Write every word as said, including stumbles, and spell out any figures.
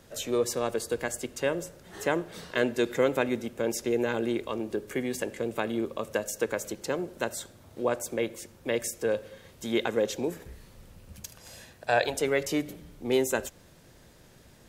You also have a stochastic terms, term, and the current value depends linearly on the previous and current value of that stochastic term. That's what makes, makes the, the average move. Uh, integrated means that